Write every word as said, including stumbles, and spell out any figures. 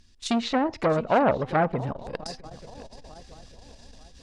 She shan't go at all if I can help it.